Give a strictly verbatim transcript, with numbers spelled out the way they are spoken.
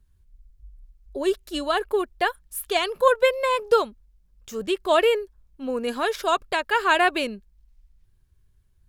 ওই কিউআর কোডটা স্ক্যান করবেন না একদম। যদি করেন, মনে হয় সব টাকা হারাবেন।